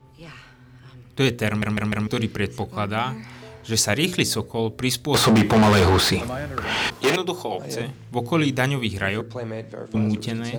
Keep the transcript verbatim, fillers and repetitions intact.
To je termín, ktorý predpokladá, že sa rýchly sokol prispôsobí pomalej husi. Jednoducho obce v okolí daňových rajov nútené